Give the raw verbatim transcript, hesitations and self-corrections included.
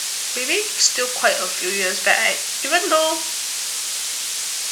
maybe still quite a few years back even though